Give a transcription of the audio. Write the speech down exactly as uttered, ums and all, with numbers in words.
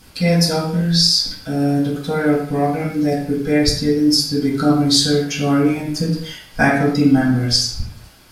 CADS offers a doctoral program that prepares students to become research-oriented faculty members.